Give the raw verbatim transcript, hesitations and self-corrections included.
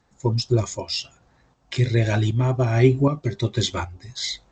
fons de la fossa, que regalimava aigua per totes bandes.